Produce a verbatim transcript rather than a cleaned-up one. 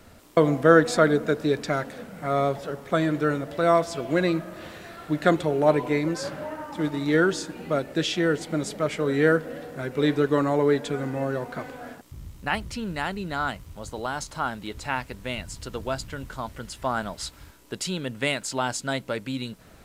I'm very excited that the Attack uh, are playing during the playoffs. They're winning. We come to a lot of games through the years, but this year it's been a special year. I believe they're going all the way to the Memorial Cup. nineteen ninety-nine was the last time the Attack advanced to the Western Conference Finals. The team advanced last night by beating